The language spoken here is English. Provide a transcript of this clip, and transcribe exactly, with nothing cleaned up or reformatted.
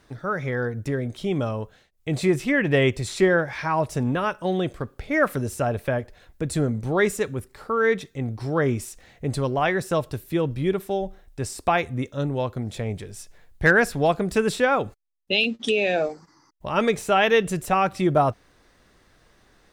her hair during chemo, and she is here today to share how to not only prepare for this side effect, but to embrace it with courage and grace, and to allow yourself to feel beautiful despite the unwelcome changes. Paris, welcome to the show. Thank you. Well, I'm excited to talk to you about